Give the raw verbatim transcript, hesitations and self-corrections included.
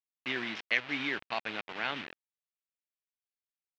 series every year popping up around this.